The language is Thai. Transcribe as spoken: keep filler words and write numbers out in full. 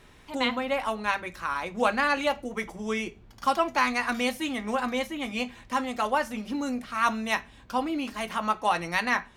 กูไม่ได้เอางานไปขายหัวหน้าเรียกกูไปคุยเขาต้องการงาน Amazing อย่างนู้น Amazing อย่างนี้ทำอย่างกับว่าสิ่งที่มึงทำเนี่ยเขาไม่มีใครทำมาก่อนอย่างนั้นน่ะ